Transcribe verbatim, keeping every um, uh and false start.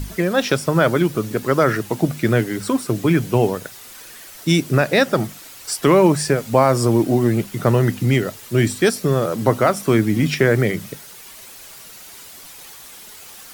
Так или иначе, основная валюта для продажи и покупки энергоресурсов были доллары. И на этом строился базовый уровень экономики мира. Ну, естественно, богатство и величие Америки.